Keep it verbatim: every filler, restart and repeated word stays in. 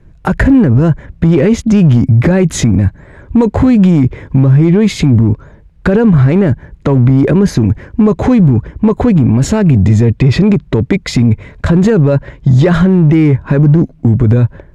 ꯑꯈꯟꯅꯕ P H ꯗꯤꯒꯤ ꯒꯥꯏꯗꯁꯤꯡꯅ ꯃꯈꯣꯏꯒꯤ ꯃꯍꯩꯔꯣꯏꯁꯤꯡꯕꯨ ꯀꯔꯝ ꯍꯥꯏꯅ ꯇꯧꯕꯤ ꯑꯃꯁꯨꯡ ꯃꯈꯣꯏꯕꯨ ꯃꯈꯣꯏꯒꯤ ꯃꯁꯥꯒꯤ ꯗꯤꯖꯔꯇꯦꯁꯟꯒꯤ ꯇꯣꯄꯤꯛꯁꯤꯡ ꯈꯟꯖꯕ ꯌꯥꯍꯟꯗꯦ ꯍꯥꯏꯕꯗꯨ ꯎꯕꯗ